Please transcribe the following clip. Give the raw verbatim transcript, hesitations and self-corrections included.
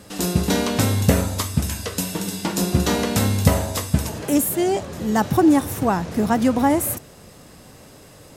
Et c'est la première fois que Radio Brest